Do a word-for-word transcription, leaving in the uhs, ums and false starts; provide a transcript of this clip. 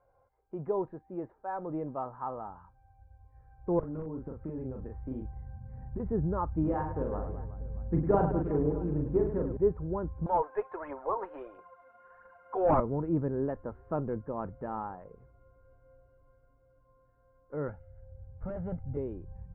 He goes to see his family in Valhalla. Thor knows the feeling of deceit. This is not the afterlife. The God Butcher won't even give him this one small victory, will he? Gorr won't even let the Thunder God die. Earth, present day.